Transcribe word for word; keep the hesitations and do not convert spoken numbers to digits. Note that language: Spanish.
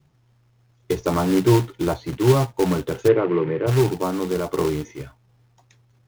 Esta magnitud la sitúa como el tercer aglomerado urbano de la provincia.